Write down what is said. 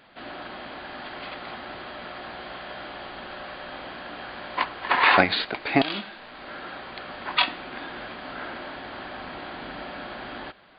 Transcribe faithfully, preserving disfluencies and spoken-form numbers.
Place the pin.